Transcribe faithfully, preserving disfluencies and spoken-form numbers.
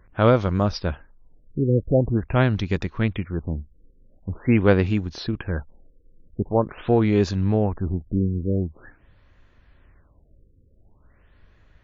However, master, we'll have plenty of time to get acquainted with him, and see whether he would suit her. It wants four years and more to his being of age.